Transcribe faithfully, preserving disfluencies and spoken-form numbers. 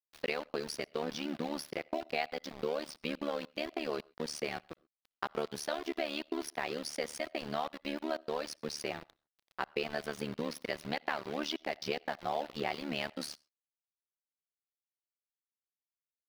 sofreu foi o setor de indústria, com queda de dois vírgula oitenta e oito por cento. A produção de veículos caiu sessenta e nove vírgula dois por cento. Apenas as indústrias metalúrgica, de etanol e alimentos